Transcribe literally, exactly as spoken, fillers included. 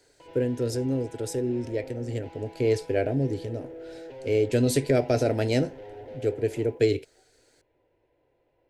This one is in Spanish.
Pero entonces nosotros el día que nos dijeron como que esperáramos, dije, no, eh, yo no sé qué va a pasar mañana, yo prefiero pedir